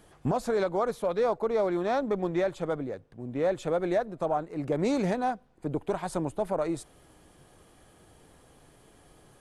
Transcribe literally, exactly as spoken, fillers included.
مصر الى جوار السعوديه وكوريا واليونان بمونديال شباب اليد. مونديال شباب اليد طبعا الجميل هنا في الدكتور حسن مصطفى رئيس